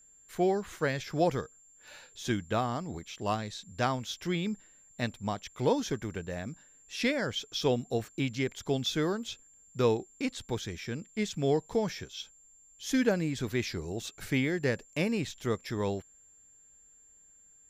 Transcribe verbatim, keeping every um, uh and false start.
for fresh water. Sudan, which lies downstream and much closer to the dam, shares some of Egypt's concerns, though its position is more cautious. Sudanese officials fear that any structural